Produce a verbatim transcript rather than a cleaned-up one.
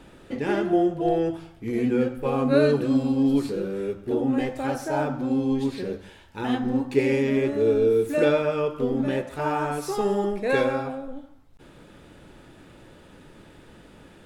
D'un bonbon, une pomme douce pour mettre à sa bouche, un bouquet de fleurs pour mettre à son cœur.